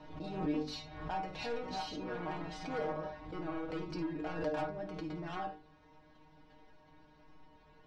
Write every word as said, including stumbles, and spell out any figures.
you reach uh, the target that your minor skill, you know, they do, uh, what they did not